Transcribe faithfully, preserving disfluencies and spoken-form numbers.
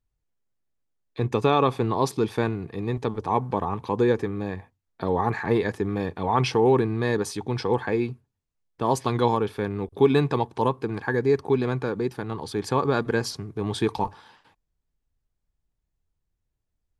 انت تعرف ان اصل الفن ان انت بتعبر عن قضية ما، او عن حقيقة ما، او عن شعور ما، بس يكون شعور حقيقي. ده اصلا جوهر الفن، وكل انت ما اقتربت من الحاجة ديت كل ما انت بقيت فنان اصيل، سواء بقى برسم، بموسيقى.